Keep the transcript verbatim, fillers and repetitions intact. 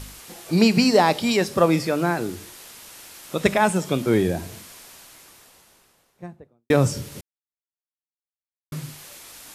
Mi vida aquí es provisional. No te cases con tu vida. Quédate con Dios.